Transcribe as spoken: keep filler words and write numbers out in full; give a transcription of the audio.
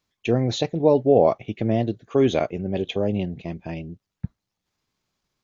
During the Second World War he commanded the cruiser in the Mediterranean Campaign.